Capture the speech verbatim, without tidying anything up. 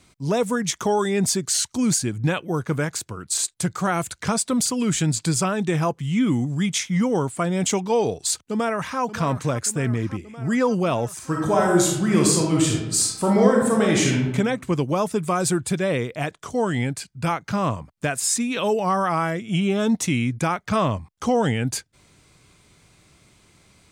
Leverage Corient's exclusive network of experts to craft custom solutions designed to help you reach your financial goals. No matter how no complex matter how, no they may how, be, no Real Wealth requires real solutions. For more information, connect with a wealth advisor today at corient dot com. That's C O R I E N T dot com. Corient.